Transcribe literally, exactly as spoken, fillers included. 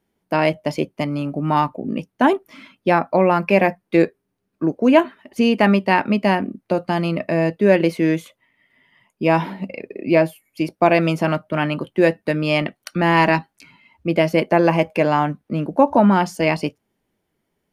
että sitten niin kuin maakunnittain. Ja ollaan kerätty lukuja siitä, mitä, mitä tota niin, työllisyys ja, ja siis paremmin sanottuna niin kuin työttömien määrä, mitä se tällä hetkellä on niin kuin koko maassa ja sitten